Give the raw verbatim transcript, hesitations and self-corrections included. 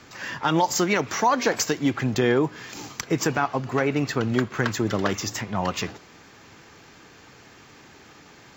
And lots of, you know, projects that you can do. It's about upgrading to a new printer with the latest technology.